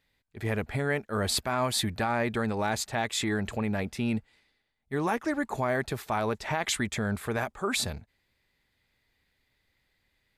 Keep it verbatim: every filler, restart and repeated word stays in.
If you had a parent or a spouse who died during the last tax year in twenty nineteen, you're likely required to file a tax return for that person.